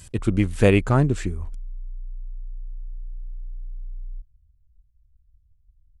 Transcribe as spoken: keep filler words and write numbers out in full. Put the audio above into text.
It would be very kind of you.